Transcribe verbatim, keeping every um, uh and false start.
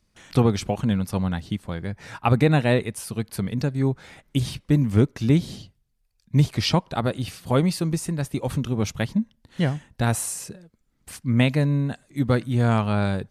darüber gesprochen in unserer Monarchie-Folge. Aber generell jetzt zurück zum Interview. Ich bin wirklich nicht geschockt, aber ich freue mich so ein bisschen, dass die offen drüber sprechen. Ja. Dass Meghan über ihre